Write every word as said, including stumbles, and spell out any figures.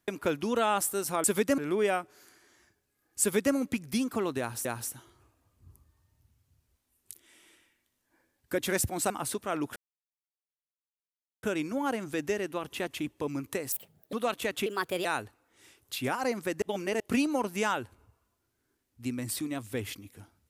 Avem căldura astăzi, să vedem, aleluia, să vedem un pic dincolo de asta. Căci responsabil asupra lucrării nu are în vedere doar ceea ce-i pământesc, nu doar ceea ce-i material, ci are în vedere domnere primordial, dimensiunea veșnică.